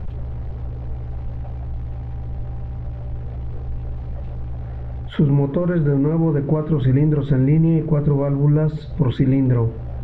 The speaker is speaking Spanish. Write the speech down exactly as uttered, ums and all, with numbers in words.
Sus motores de nuevo de cuatro cilindros en línea y cuatro válvulas por cilindro.